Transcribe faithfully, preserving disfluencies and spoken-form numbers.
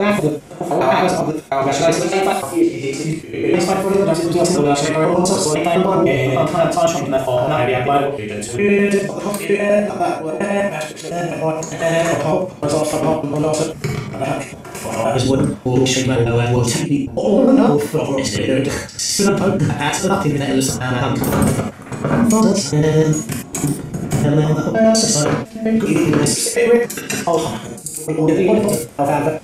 As one bullshit man I will take the all no from this there so that's nothing that is and and then the